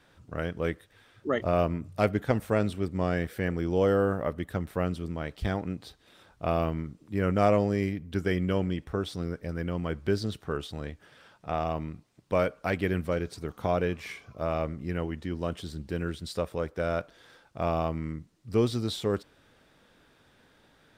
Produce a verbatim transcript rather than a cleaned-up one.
right? Like, right. Um, I've become friends with my family lawyer. I've become friends with my accountant. Um, you know, not only do they know me personally and they know my business personally, um, but I get invited to their cottage. Um, you know, we do lunches and dinners and stuff like that. Um, those are the sorts